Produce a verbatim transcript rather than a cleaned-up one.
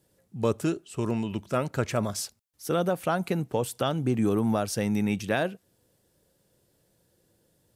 Batı sorumluluktan kaçamaz. Sırada Frankenpost'tan bir yorum var sayın dinleyiciler.